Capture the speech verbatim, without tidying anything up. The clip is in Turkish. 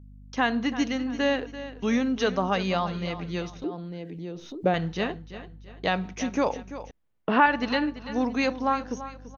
kendi dilinde duyunca daha iyi anlayabiliyorsun. Anlayabiliyorsun bence. Yani çünkü o, her dilin vurgu yapılan kısmı